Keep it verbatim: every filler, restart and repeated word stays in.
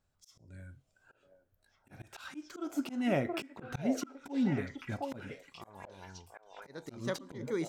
そうね。いやね、タイトル付けね、結構大事っぽいんだよ、やっぱり。ああ。え、だって医者、今日医